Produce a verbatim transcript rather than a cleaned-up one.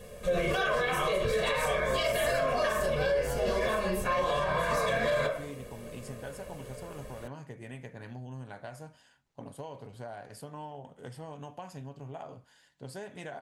Not arrested, but after. Yes, so what's the motive to come inside the house? Y sentarse a conversar sobre los problemas que tienen, que tenemos unos en la casa con nosotros. O sea, eso no, eso no pasa en otros lados. Entonces, mira,